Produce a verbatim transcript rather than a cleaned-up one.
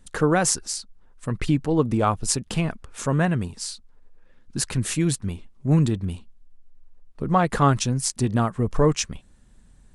caresses from people of the opposite camp, from enemies. This confused me, wounded me, but my conscience did not reproach me.